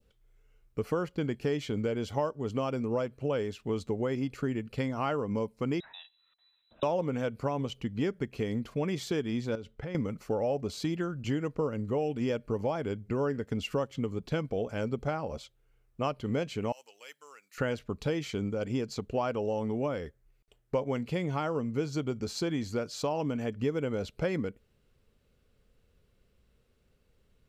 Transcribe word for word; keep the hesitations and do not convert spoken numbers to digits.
The first indication that his heart was not in the right place was the way he treated King Hiram of Phoenicia. Solomon had promised to give the king twenty cities as payment for all the cedar, juniper, and gold he had provided during the construction of the temple and the palace, not to mention all the labor and transportation that he had supplied along the way. But when King Hiram visited the cities that Solomon had given him as payment,